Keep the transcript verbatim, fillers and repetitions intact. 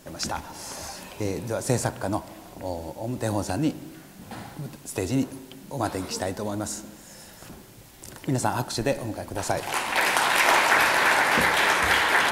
ました。えー、では制作家の大牟天宝さんにステージにお招きしたいと思います。皆さん拍手でお迎えください。